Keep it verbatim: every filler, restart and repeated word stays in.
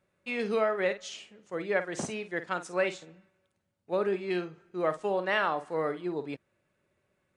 You who are rich, for you have received your consolation. Woe to you who are full now, for you will be